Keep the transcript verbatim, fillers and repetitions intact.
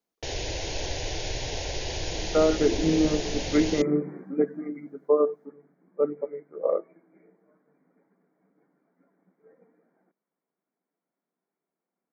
Start the evening with greetings. Let me be the first one coming to ask.